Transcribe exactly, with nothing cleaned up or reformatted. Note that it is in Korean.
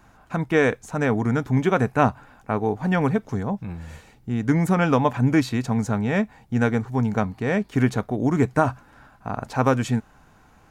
함께 산에 오르는 동지가 됐다라고 환영을 했고요. 음. 이 능선을 넘어 반드시 정상에 이낙연 후보님과 함께 길을 찾고 오르겠다. 아, 잡아주신